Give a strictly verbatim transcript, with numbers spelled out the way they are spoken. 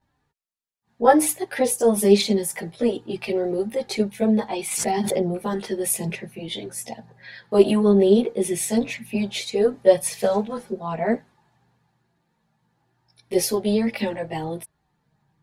Once the crystallization is complete, you can remove the tube from the ice bath and move on to the centrifuging step. What you will need is a centrifuge tube that's filled with water. This will be your counterbalance.